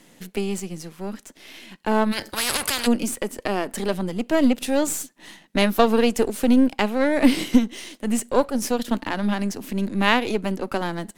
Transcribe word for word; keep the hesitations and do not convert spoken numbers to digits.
bezig enzovoort. Um, wat je ook kan doen is het uh, trillen van de lippen, lip trills. Mijn favoriete oefening ever. Dat is ook een soort van ademhalingsoefening, maar je bent ook al aan het